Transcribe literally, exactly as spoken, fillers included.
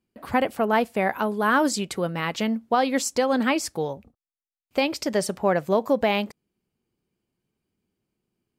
Credit for Life Fair allows you to imagine while you're still in high school. Thanks to the support of local banks,